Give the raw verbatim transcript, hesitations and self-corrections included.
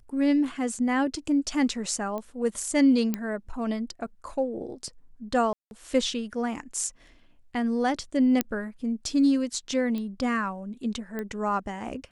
Grim has now to content herself with sending her opponent a cold, dull, fishy glance, and let the nipper continue its journey down into her draw bag.